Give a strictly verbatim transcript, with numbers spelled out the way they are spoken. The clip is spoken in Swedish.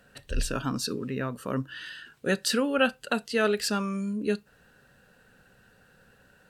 berättelse och hans ord i jag-form. Och jag tror att, att jag liksom... Jag